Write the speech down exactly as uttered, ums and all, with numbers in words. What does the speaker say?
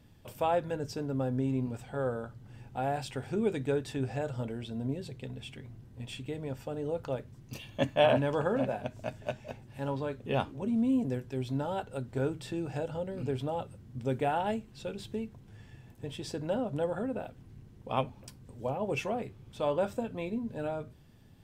Five minutes into my meeting with her, I asked her, who are the go-to headhunters in the music industry? And she gave me a funny look like, I've never heard of that. And I was like, yeah. What do you mean? There, there's not a go-to headhunter? Mm-hmm. There's not the guy, so to speak? And she said, no, I've never heard of that. Wow. Wow was right. So I left that meeting, and I